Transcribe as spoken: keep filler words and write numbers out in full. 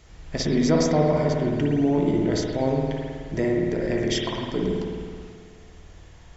As a result, Starbucks has to do more in response than the average company.